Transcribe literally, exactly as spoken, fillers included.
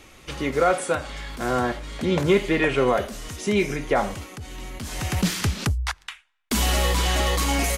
играться э, и не переживать. Все игры тянут.